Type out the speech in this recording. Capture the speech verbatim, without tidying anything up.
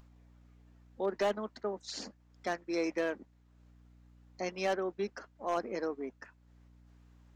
Organotrophs can be either anaerobic or aerobic.